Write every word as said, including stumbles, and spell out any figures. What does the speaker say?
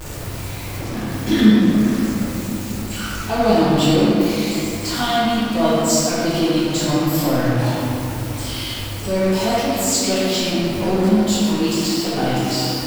Around you, tiny buds are beginning to unfurl. Their petals stretching open to reach the light.